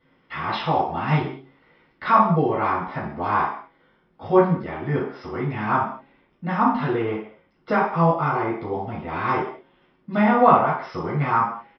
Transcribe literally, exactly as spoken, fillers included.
หาชอบไหมคำโบราณท่านว่าคนอย่าเลือกสวยงามน้ำทะเลจะเอาอะไรตวงไม่ได้แม้ว่ารักสวยงาม